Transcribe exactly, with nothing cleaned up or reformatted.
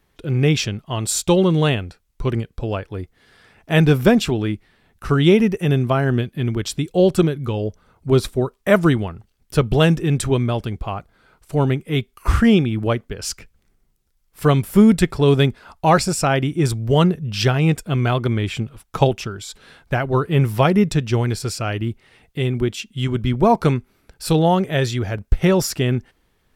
a nation on stolen land, putting it politely, and eventually created an environment in which the ultimate goal was for everyone to blend into a melting pot, forming a creamy white bisque. From food to clothing, our society is one giant amalgamation of cultures that were invited to join a society in which you would be welcome so long as you had pale skin